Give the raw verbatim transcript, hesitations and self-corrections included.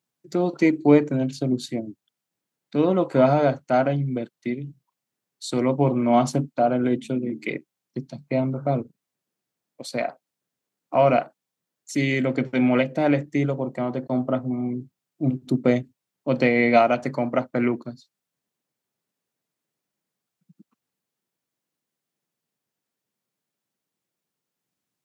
Todo te puede tener solución. Todo lo que vas a gastar a invertir solo por no aceptar el hecho de que te estás quedando calvo. O sea, ahora, si lo que te molesta es el estilo, ¿por qué no te compras un, un tupé? O te, ahora te compras pelucas.